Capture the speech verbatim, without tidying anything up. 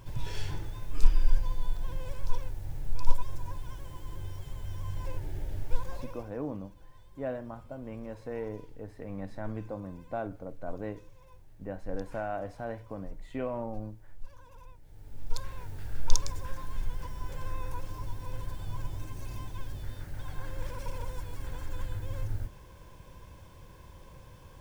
Chicos de uno, y además también ese, ese en ese ámbito mental tratar de, de hacer esa, esa desconexión.